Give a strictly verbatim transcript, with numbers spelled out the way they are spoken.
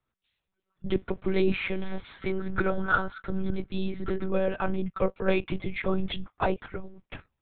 The population has since grown as communities that were unincorporated joined the Pike Road.